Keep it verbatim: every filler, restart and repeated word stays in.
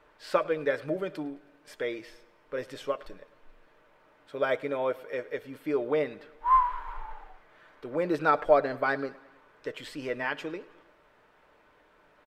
something that's moving through space, but it's disrupting it. So like, you know, if, if, if you feel wind, the wind is not part of the environment that you see here naturally.